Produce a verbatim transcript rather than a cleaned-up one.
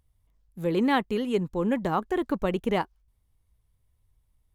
வெளிநாட்டில் என் பொண்ணு டாக்டருக்கு படிக்கிறா.